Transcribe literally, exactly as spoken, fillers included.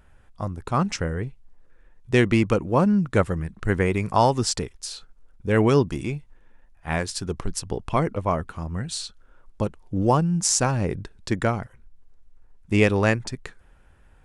On the contrary, there be but one government pervading all the states, there will be, as to the principal part of our commerce, but one side to guard, the Atlantic